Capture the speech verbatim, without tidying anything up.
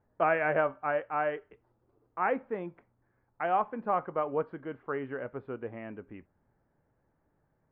I, I have I I I think I often talk about what's a good Frasier episode to hand to people.